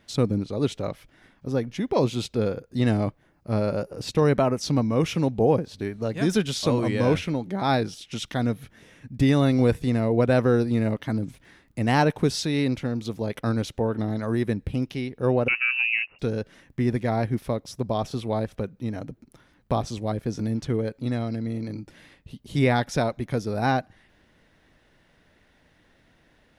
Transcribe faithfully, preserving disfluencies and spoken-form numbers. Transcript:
so than his other stuff. I was like, Jubal is just a, you know, uh, a story about it, some emotional boys, dude. Like, yeah. these are just some oh, emotional yeah. guys just kind of dealing with, you know, whatever, you know, kind of inadequacy in terms of like Ernest Borgnine or even Pinky or whatever to be the guy who fucks the boss's wife, but, you know, the boss's wife isn't into it, you know what I mean? And he, he acts out because of that.